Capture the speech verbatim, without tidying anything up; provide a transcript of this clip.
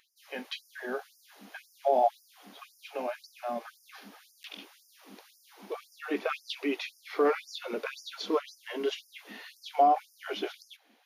interior and fall, so there's no ice down there. thirty thousand B T U furnace and the best insulation in the industry. Small meters, if